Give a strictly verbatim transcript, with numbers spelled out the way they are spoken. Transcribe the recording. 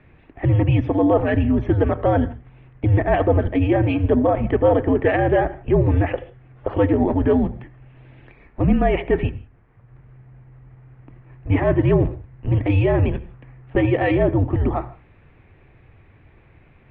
عن النبي صلى الله عليه وسلم قال: إن أعظم الأيام عند الله تبارك وتعالى يوم النحر، أخرجه أبو داود. ومما يحتفي بهذا اليوم من أيام فهي أعياد كلها.